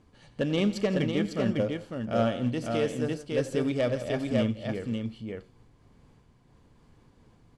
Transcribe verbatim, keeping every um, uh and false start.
The names can, the be, names different. can be different. Uh, in this uh, case, in this case, let's say we have let's say we have F name here. F name here.